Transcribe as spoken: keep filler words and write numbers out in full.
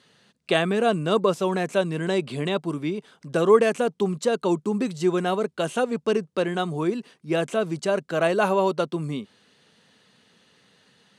Camera न बसवण्याचा निर्णय घेण्यापूर्वी दरोड्याचा तुमच्या कौटुंबिक जीवनावर कसा विपरीत परिणाम होईल याचा विचार करायला हवा होता तुम्ही.